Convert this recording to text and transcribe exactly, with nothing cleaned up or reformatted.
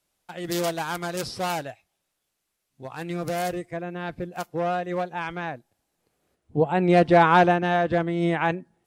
والعمل الصالح، وأن يبارك لنا في الأقوال والأعمال، وأن يجعلنا جميعا